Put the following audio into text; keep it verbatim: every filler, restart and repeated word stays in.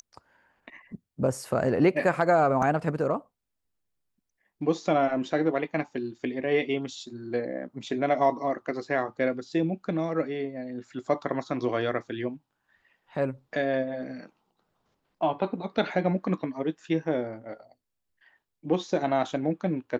بس فليك حاجه معينه بتحب تقراها؟ بص انا مش هكدب عليك، انا في ال- في القرايه ايه، مش ال- مش اللي انا اقعد اقرا كذا ساعه وكده، بس ايه ممكن اقرا ايه يعني في الفتره مثلا صغيره في اليوم. حلو. آه، اعتقد اكتر حاجه ممكن اكون قريت فيها. بص انا عشان ممكن